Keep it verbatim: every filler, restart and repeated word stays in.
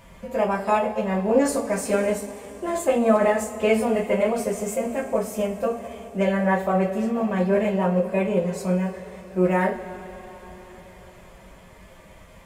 Trabajar en algunas ocasiones las señoras, que es donde tenemos el sesenta por ciento del analfabetismo mayor en la mujer y en la zona rural,